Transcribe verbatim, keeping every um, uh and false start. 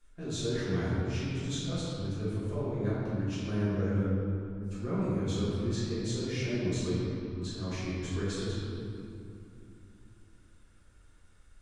As a social matter, she was disgusted with her for following up the rich landowner. Throwing herself at his head so shamelessly was how she expressed it.